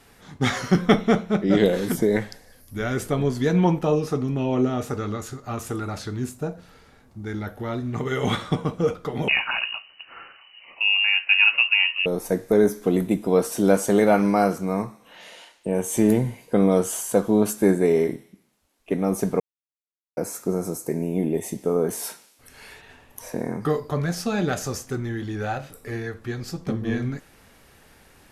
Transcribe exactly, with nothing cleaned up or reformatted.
Yeah, sí. Ya estamos bien montados en una ola acelerac- aceleracionista de la cual no veo cómo... Los actores políticos la aceleran más, ¿no? Y así, con los ajustes de que no se promueven las cosas sostenibles y todo eso. Sí. Con, con eso de la sostenibilidad, eh, pienso también... Uh-huh.